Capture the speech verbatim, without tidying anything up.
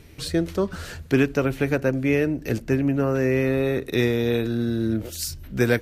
por ciento, pero este refleja también el término de, el, de la